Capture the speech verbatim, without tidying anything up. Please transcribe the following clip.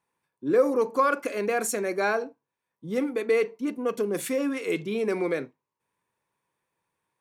lewru korka e nder Sénégal yimɓe ɓe tiitnoto no feewi e diine mumen.